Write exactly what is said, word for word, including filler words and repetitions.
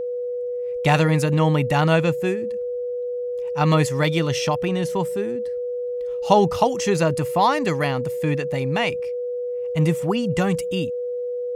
Gatherings are normally done over food. Our most regular shopping is for food. Whole cultures are defined around the food that they make. And if we don't eat,